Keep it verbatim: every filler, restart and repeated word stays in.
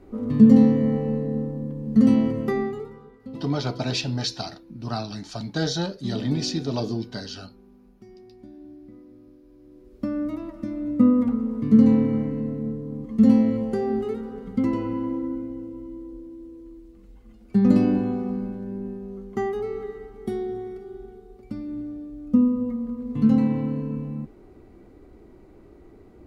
Símptomes apareixen més tard, durant la infantesa i a l'inici de l'adultesa.